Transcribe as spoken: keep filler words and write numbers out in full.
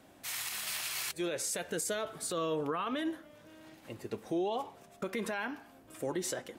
Do let's set this up. So ramen into the pool. Cooking time, forty seconds.